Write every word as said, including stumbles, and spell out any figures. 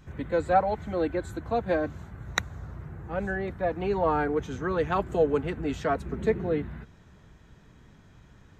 because that ultimately gets the club head underneath that knee line, which is really helpful when hitting these shots particularly.